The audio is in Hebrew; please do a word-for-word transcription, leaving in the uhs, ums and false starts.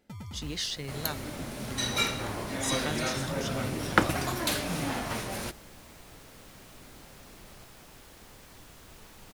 שיש שאלה. שיחה זו שאנחנו שומעים.